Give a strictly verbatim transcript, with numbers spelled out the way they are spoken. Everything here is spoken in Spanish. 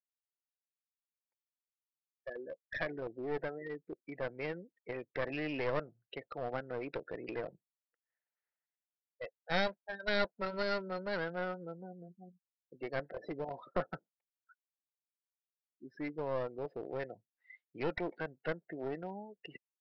Carlos, Carlos Vive también, y también el Carril León, que es como más nuevito, Carril León. Que canta así como, sí, como gangoso, bueno. Y otro cantante bueno que